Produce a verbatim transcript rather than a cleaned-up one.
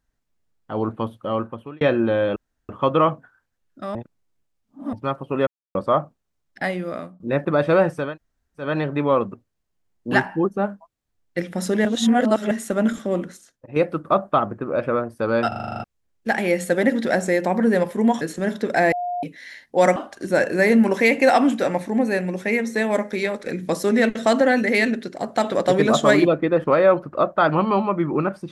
او الفاص او الفاصوليا ال- الخضراء. اه. اسمها فاصوليا خضراء صح؟ ايوه اه. اللي هي بتبقى شبه السبانخ. السبانخ دي برضه. لا، والكوسه. الفاصوليا مش برضه شبه السبانخ خالص. هي بتتقطع بتبقى شبه السبانخ. لا، هي السبانخ بتبقى زي تعبر زي مفرومه، السبانخ بتبقى ورق زي زي الملوخيه كده. اه مش بتبقى مفرومه زي الملوخيه، بس هي ورقيات. الفاصوليا الخضراء اللي هي اللي بتتقطع بتبقى طويله بتبقى شويه. طويله كده شويه وبتتقطع، المهم هما بيبقوا نفس